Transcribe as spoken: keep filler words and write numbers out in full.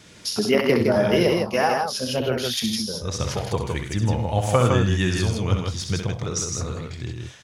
C'est-à-dire qu'elle va aller, regarde, ça j'adore le film. Ça, c'est important, effectivement. Enfin, les liaisons qui se mettent en place là, avec les,